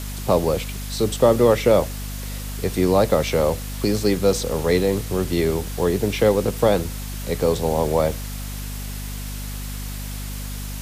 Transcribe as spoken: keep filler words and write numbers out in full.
published, subscribe to our show. If you like our show, please leave us a rating, review, or even share with a friend. It goes a long way.